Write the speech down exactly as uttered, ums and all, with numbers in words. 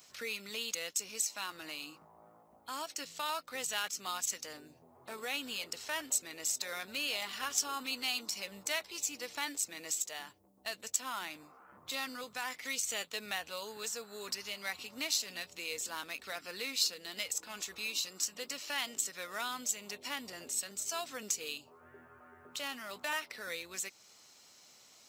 supreme leader to his family. After Fakhrizad's martyrdom, Iranian Defense Minister Amir Hatami named him Deputy Defense Minister. At the time, General Bakri said the medal was awarded in recognition of the Islamic Revolution and its contribution to the defense of Iran's independence and sovereignty. General Bakri was a